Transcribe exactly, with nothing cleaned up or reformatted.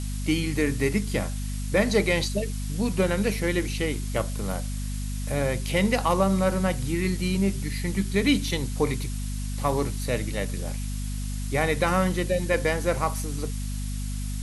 değildir dedik ya. Bence gençler bu dönemde şöyle bir şey yaptılar. Ee, kendi alanlarına girildiğini düşündükleri için politik tavır sergilediler. Yani daha önceden de benzer haksızlık